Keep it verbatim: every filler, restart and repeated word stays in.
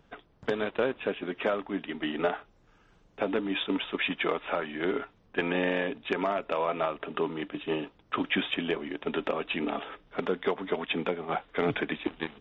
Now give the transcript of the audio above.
Benata Chashi the Calgary Dimbina, Tandami Sum Subsidio Tayu, the Jema Dawanal Tandomi Pijin, took you still level, and the Dawajinal, and the Gobu Gawachindaga, Kanata.